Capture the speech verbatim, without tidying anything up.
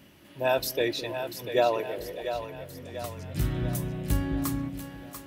Nav station, Nav station, Gallagher.